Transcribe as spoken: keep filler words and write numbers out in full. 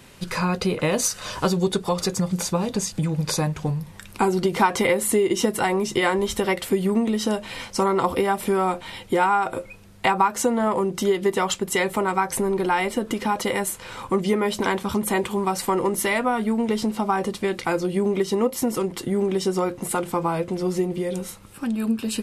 Die K T S, also wozu braucht es jetzt noch ein zweites Jugendzentrum? Also die K T S sehe ich jetzt eigentlich eher nicht direkt für Jugendliche, sondern auch eher für, ja, Erwachsene, und die wird ja auch speziell von Erwachsenen geleitet, die K T S. Und wir möchten einfach ein Zentrum, was von uns selber Jugendlichen verwaltet wird. Also Jugendliche nutzen es und Jugendliche sollten es dann verwalten. So sehen wir das. Von Jugendliche